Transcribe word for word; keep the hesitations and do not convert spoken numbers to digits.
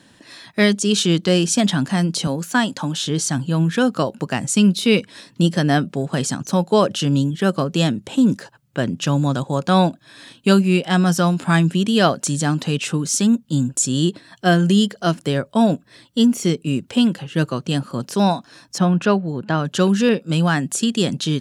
而即使对现场看球赛同时享用热狗不感兴趣，你可能不会想错过知名热狗店 Pink 本周末的活动。由于 Amazon Prime Video 即将推出新影集 A League of Their Own， 因此与 Pink 热狗店合作，从周五到周日每晚七点至